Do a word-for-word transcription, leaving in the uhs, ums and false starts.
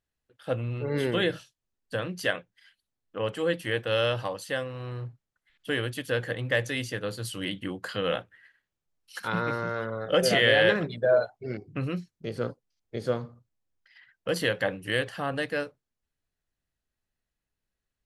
很，所以嗯怎样讲，我就会觉得好像，所以我就觉得可应该这一些都是属于游客了，啊，而对呀对呀，那且，你的嗯，嗯哼，你说你说，而且感觉他那个